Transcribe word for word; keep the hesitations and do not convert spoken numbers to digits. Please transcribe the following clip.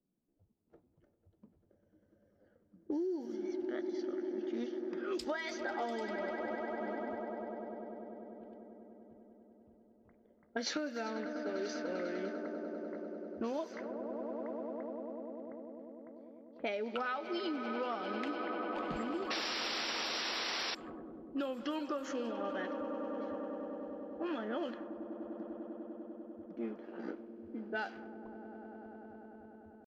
Ooh, this bed is so confused. Where's the oh? I saw that. I'm so sorry. No. Okay, while we run. No, don't go through all that. Oh my god. Dude, is that?